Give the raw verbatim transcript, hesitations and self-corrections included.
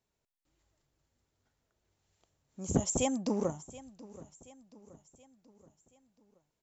не совсем дура